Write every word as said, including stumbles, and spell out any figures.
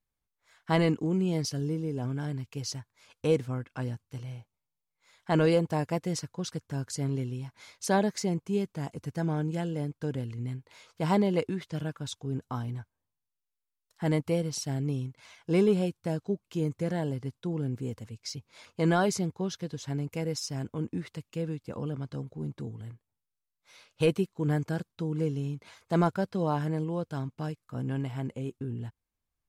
Hänen uniensa Lilillä on aina kesä, Edward ajattelee. Hän ojentaa kätensä koskettaakseen Liliä, saadakseen tietää, että tämä on jälleen todellinen ja hänelle yhtä rakas kuin aina. Hänen tehdessään niin, Lili heittää kukkien terälehdet tuulen vietäviksi, ja naisen kosketus hänen kädessään on yhtä kevyt ja olematon kuin tuulen. Heti kun hän tarttuu Liliin, tämä katoaa hänen luotaan paikkaan, jonne hän ei yllä.